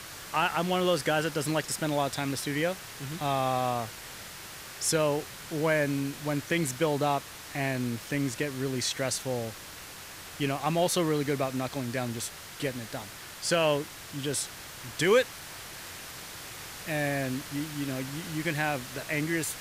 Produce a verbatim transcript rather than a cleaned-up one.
I, I'm one of those guys that doesn't like to spend a lot of time in the studio. Mm-hmm. uh, so when when things build up and things get really stressful, you know, I'm also really good about knuckling down and just getting it done. So you just do it, and you, you know, you, you can have the angriest